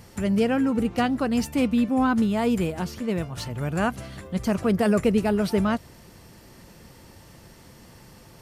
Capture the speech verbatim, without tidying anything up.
Prendieron lubricán con este vivo a mi aire. Así debemos ser, ¿verdad? No echar cuenta en lo que digan los demás.